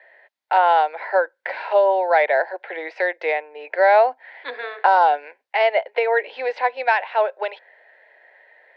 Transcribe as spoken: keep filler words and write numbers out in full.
um, her co-writer, her producer, Dan Nigro. Mm-hmm. Um, and they were, he was talking about how when he,